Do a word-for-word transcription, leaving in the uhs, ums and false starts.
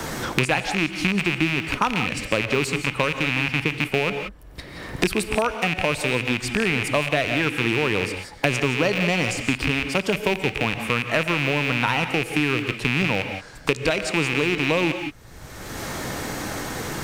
was actually accused of being a communist by Joseph McCarthy in nineteen fifty-four. This was part and parcel of the experience of that year for the Orioles, as the Red Menace became such a focal point for an ever more maniacal fear of the communal that Dykes was laid low